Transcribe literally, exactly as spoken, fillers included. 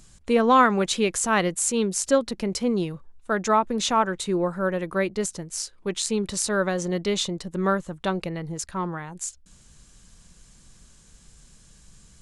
The alarm which he excited seemed still to continue, for a dropping shot or two were heard at a great distance, which seemed to serve as an addition to the mirth of Duncan and his comrades.